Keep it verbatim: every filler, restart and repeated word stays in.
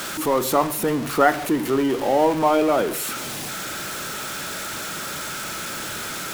for something practically all my life.